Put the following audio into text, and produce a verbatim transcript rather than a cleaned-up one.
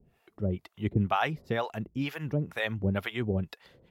Right, you can buy, sell, and even drink them whenever you want.